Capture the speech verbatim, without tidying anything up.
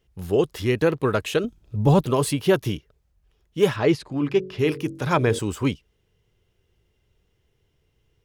वो theatre production बहुत नौसिखिया थी। ये हाई स्कूल के खेल की तरह महसूस हुई।